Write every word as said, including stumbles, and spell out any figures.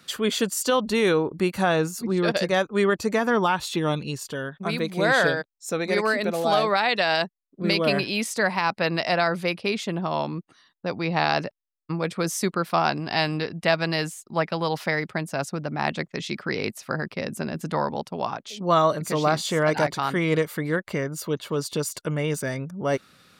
Which we should still do because we, we were together. We were together last year on Easter on we vacation. Were. So we got to keep it alive. We were in Florida we making were. Easter happen at our vacation home that we had, which was super fun. And Devin is like a little fairy princess with the magic that she creates for her kids, and it's adorable to watch. Well, and so last year I got icon. to create it for your kids, which was just amazing. Like